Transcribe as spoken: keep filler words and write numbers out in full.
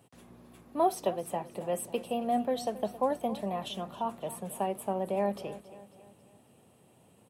Most of its activists became members of the Fourth International Caucus inside Solidarity.